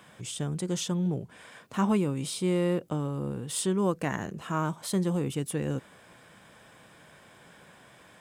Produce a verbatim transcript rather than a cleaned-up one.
女生这个生母她会有一些呃失落感，她甚至会有一些罪恶。